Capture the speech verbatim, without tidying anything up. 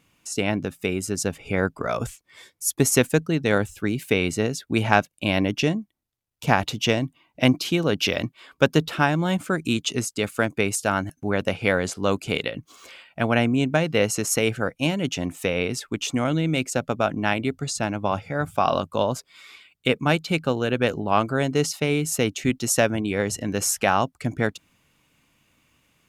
understand the phases of hair growth. Specifically, there are three phases. We have anagen, catagen, and telogen, but the timeline for each is different based on where the hair is located. And what I mean by this is, say for anagen phase, which normally makes up about ninety percent of all hair follicles, it might take a little bit longer in this phase, say two to seven years in the scalp compared to